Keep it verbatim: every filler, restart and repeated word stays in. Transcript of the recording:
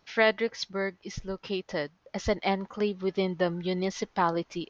Frederiksberg is located as an enclave within the municipality